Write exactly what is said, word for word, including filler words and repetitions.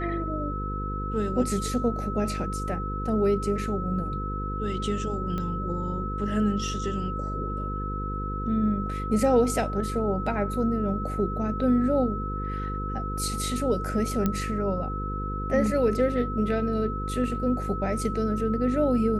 对，我只吃过苦瓜炒鸡蛋，但我也接受无能。对，接受无能，我不太能吃这种苦的。嗯，你知道我小的时候，我爸做那种苦瓜炖肉，其其实我可喜欢吃肉了，但是我就是你知道那个就是跟苦瓜一起炖的时候，那个肉也有